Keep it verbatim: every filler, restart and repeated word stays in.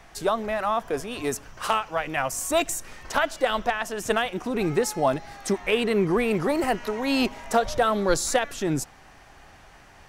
young man off because he is hot right now. Six touchdown passes tonight, including this one to Aiden Green. Green had three touchdown receptions.